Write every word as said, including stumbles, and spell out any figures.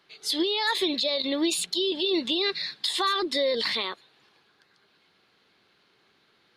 Swiɣ afenǧal n uwiski dindin ṭṭfeɣ-d lxiḍ.